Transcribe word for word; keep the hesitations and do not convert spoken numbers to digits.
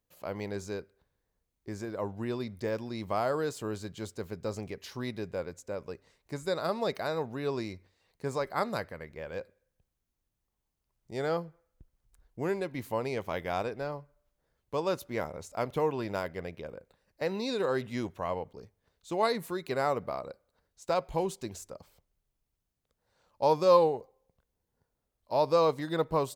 I mean, is it is it a really deadly virus, or is it just if it doesn't get treated that it's deadly? Because then I'm like, I don't really, because like I'm not gonna get it. You know, wouldn't it be funny if I got it now? But let's be honest, I'm totally not gonna get it, and neither are you probably. So why are you freaking out about it? Stop posting stuff. Although, although if you're gonna post